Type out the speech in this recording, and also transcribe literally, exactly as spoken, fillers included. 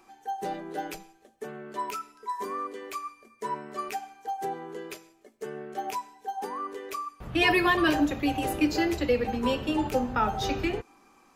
Hey everyone, welcome to Preeti's Kitchen. Today we'll be making kung pao chicken.